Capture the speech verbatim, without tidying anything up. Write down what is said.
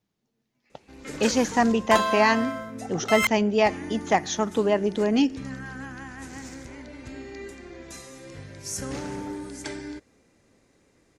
Ez ezan bitartean, euskaltzaindiak hitzak sortu behar dituenik?